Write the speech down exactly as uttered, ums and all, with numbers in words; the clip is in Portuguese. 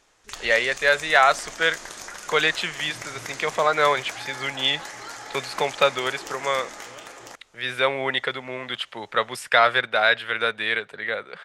E aí ia ter as I As super coletivistas, assim, que iam falar, não, a gente precisa unir todos os computadores pra uma visão única do mundo, tipo, pra buscar a verdade verdadeira, tá ligado?